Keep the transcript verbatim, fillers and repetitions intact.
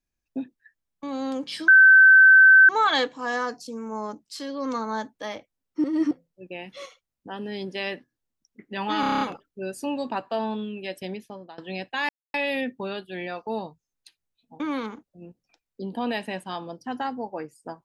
음, 주말에 봐야지, 뭐, 출근 안 할 때. 그게 나는 이제 영화 그 승부 봤던 게 재밌어서 나중에 딸 보여주려고 어, 응. 인터넷에서 한번 찾아보고 있어.